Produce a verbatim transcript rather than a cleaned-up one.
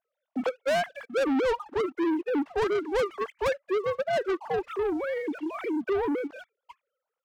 The fact that milk was being imported was reflective of agricultural ways lying dormant.